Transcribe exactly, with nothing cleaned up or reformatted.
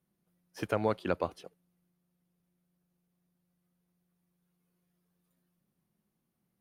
C'est à moi qu'il appartient.